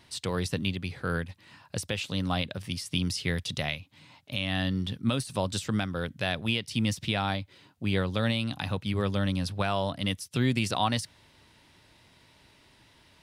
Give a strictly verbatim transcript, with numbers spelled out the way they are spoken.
stories that need to be heard, especially in light of these themes here today. And most of all, just remember that we at Team S P I, we are learning. I hope you are learning as well. And it's through these honest